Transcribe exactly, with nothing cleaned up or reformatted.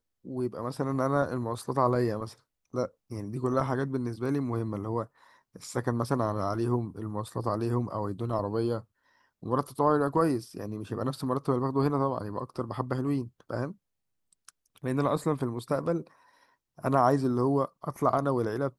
ويبقى مثلا انا المواصلات عليا مثلا. لا يعني دي كلها حاجات بالنسبه لي مهمه، اللي هو السكن مثلا على عليهم، المواصلات عليهم، او يدوني عربيه. ومرتب طبعا يبقى كويس، يعني مش هيبقى نفس المرتب اللي باخده هنا طبعا، يبقى اكتر بحبه حلوين، فاهم؟ لان انا اصلا في المستقبل انا عايز اللي هو اطلع انا والعيله